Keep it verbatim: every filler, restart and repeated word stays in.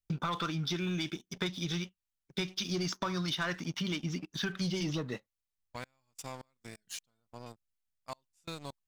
İmparator İncirlili İpek İri, İpekçi İri İspanyol işareti itiyle izi, sürükleyici izledi. Bayağı hata vardı ya. üç tane falan. altı nokta